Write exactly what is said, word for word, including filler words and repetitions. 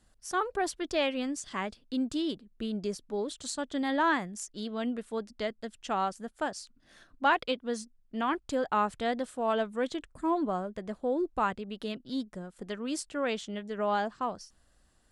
Some Presbyterians had indeed been disposed to such an alliance even before the death of Charles the First, but it was not till after the fall of Richard Cromwell that the whole party became eager for the restoration of the royal house.